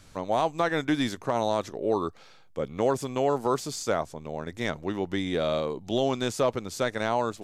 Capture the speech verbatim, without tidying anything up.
Well, I'm not going to do these in chronological order, but North Lenoir versus South Lenoir. And again, we will be uh, blowing this up in the second hour.